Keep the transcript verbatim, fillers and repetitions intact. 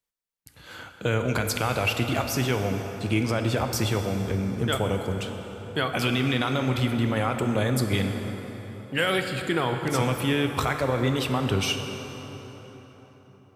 Äh, und ganz klar, da steht die Absicherung, die gegenseitige Absicherung im, im ja. Vordergrund. Ja. Also neben den anderen Motiven, die man ja hat, um dahin zu gehen. Ja, richtig, genau. genau. Jetzt haben wir viel Prag, aber wenig Mantisch.